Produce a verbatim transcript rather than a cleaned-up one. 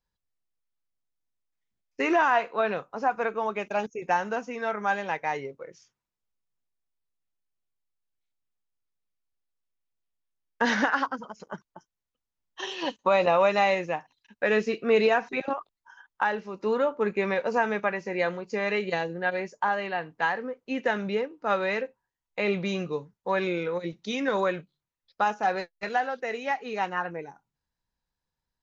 Sí la hay, bueno, o sea, pero como que transitando así normal en la calle, pues. Buena, buena esa. Pero sí, me iría fijo al futuro porque me, o sea, me parecería muy chévere ya de una vez adelantarme y también para ver el bingo o el, o el kino o el para saber la lotería y ganármela.